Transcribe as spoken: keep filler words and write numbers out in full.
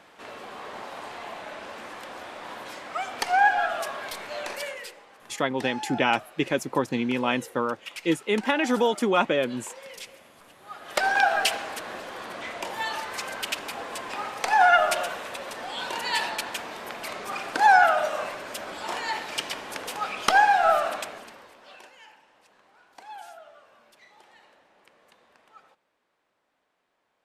Strangled him to death because, of course, the enemy alliance fur is impenetrable to weapons.